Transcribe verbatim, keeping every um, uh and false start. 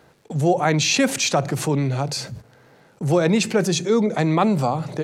wo ein Shift stattgefunden hat, wo er nicht plötzlich irgendein Mann war, der